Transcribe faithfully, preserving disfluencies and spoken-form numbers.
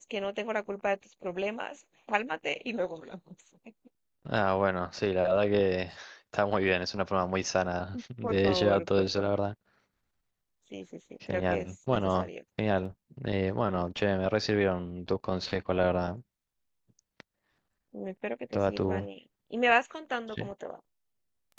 que no tengo la culpa de tus problemas, cálmate y luego hablamos. Ah, bueno, sí, la verdad que está muy bien, es una forma muy sana Por de llevar favor, todo por eso, la favor. verdad. Sí, sí, sí, creo que Genial. es Bueno, necesario. genial. Eh, bueno, che, me recibieron tus consejos, la verdad. Espero que te Toda tu... sirvan y, y me vas contando Sí. cómo te va.